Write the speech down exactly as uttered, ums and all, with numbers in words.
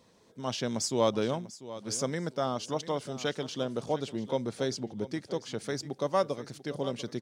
מה שהם עשו עד היום, ושמים את ה-שלושת אלפים שקל שלהם בחודש במקום בפייסבוק, בטיק טוק, שפייסבוק עבד, רק הבטיחו להם שטיק